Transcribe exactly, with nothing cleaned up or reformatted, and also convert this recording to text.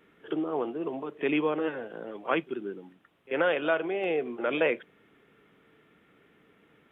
இருந்தா வந்து ரொம்ப தெளிவான வாய்ப்பு இருந்தது நம்மளுக்கு. ஏன்னா எல்லாருமே நல்ல